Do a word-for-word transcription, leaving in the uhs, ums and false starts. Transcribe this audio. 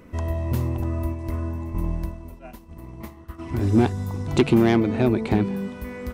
There's Matt dicking around with the helmet cam.